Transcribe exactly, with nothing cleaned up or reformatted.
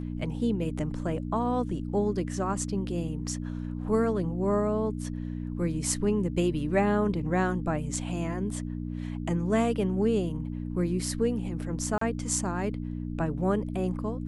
and he made them play all the old exhausting games, whirling worlds, where you swing the baby round and round by his hands, and leg and wing, where you swing him from side to side by one ankle